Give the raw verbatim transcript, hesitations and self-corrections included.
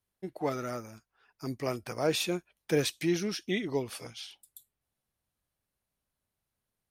quadrada, amb planta baixa, tres pisos i golfes.